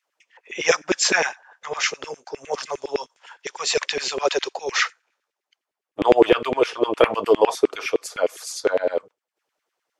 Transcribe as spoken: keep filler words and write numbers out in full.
Як би це, на вашу думку, можна було якось активізувати також? Ну, я думаю, що нам треба доносити, що це все